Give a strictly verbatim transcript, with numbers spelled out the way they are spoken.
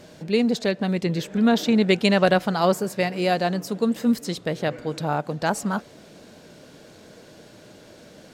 Problem, das stellt man mit in die Spülmaschine. Wir gehen aber davon aus, es wären eher dann in Zukunft fünfzig Becher pro Tag. Und das macht